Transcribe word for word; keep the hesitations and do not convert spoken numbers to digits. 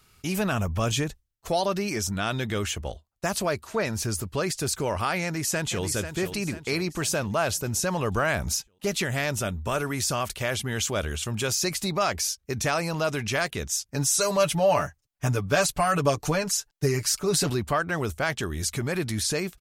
Even on a budget, quality is non-negotiable. That's why Quince is the place to score high-end essentials at fifty to eighty percent less than similar brands. Get your hands on buttery soft cashmere sweaters from just sixty bucks, Italian leather jackets, and so much more. And the best part about Quince, they exclusively partner with factories committed to safe,